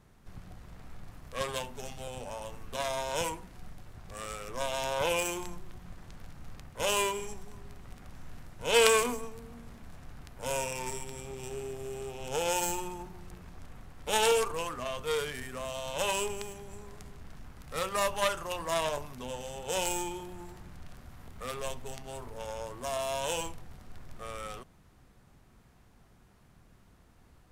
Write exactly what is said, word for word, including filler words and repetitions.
Eran como andar, eran, oh, oh, oh, oh, oh, roladeira, oh, ela vai rolando, oh, ela como rola, oh, ela